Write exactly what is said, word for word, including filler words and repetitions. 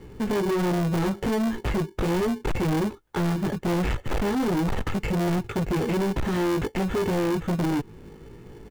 Everyone, welcome to day two of this challenge to connect with your inner child every day for the next